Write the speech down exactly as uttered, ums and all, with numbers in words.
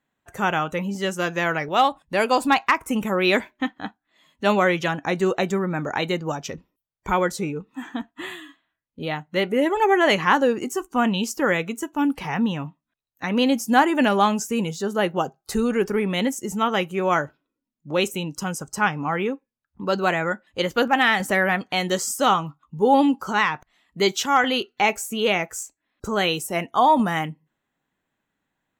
cutout, and he's just uh, there like, well, there goes my acting career. Don't worry, John. I do I do remember. I did watch it. Power to you. Yeah, they, they remember that they had it. It's a fun Easter egg. It's a fun cameo. I mean, it's not even a long scene. It's just like, what, two to three minutes? It's not like you are wasting tons of time, are you? But whatever. It is posted on Instagram, and the song, Boom Clap, the Charli X C X plays, and oh man,